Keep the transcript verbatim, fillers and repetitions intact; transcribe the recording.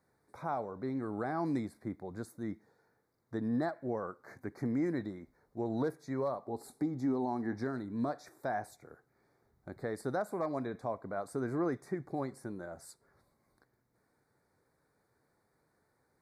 power, being around these people, just the, the network, the community will lift you up, will speed you along your journey much faster. Okay, so that's what I wanted to talk about. So there's really two points in this.